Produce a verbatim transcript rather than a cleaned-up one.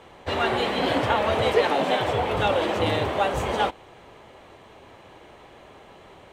另外，内地演唱会那边好像是遇到了一些官司上。